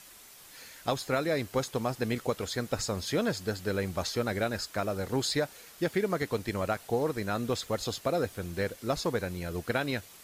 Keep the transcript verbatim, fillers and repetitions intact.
Australia ha impuesto más de mil cuatrocientas sanciones desde la invasión a gran escala de Rusia y afirma que continuará coordinando esfuerzos para defender la soberanía de Ucrania.